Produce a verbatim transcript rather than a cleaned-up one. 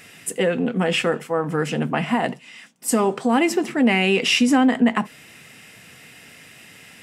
in my short form version of my head. So Pilates with Renee, she's on an episode